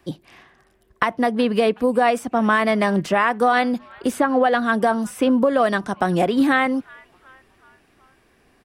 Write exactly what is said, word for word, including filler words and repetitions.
At nagbibigay pugay sa pamana ng dragon, isang walang hanggang simbolo ng kapangyarihan,